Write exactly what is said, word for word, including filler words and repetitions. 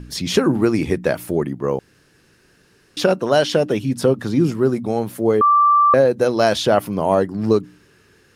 So he should have really hit that forty, bro. Shot the last shot that he took because he was really going for it. That, that last shot from the arc looked